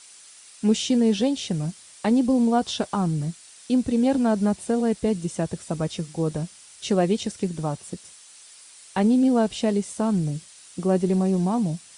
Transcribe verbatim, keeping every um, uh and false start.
Мужчина и женщина, они был младше Анны, им примерно одна целая пять десятых собачьих года, человеческих двадцать. Они мило общались с Анной, гладили мою маму,